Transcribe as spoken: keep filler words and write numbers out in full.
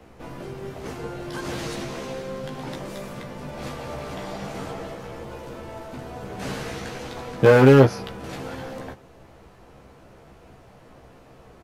Yeah, it is.